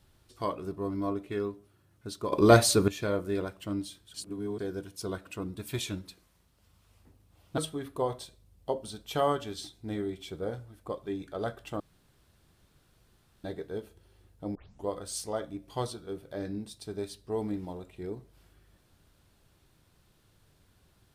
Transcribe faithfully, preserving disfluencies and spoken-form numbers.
part of the bromine molecule has got less of a share of the electrons, so we would say that it's electron deficient. As we've got opposite charges near each other, we've got the electron negative, and we've got a slightly positive end to this bromine molecule.